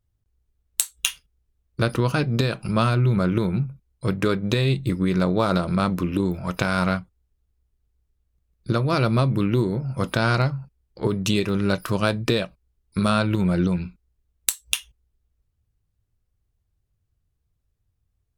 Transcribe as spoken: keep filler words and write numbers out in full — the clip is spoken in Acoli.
Latuke adek ma alum alum odode i wi lawala ma bulu otara. Lawala ma bulu otara odyedo latuke adek ma alum alum.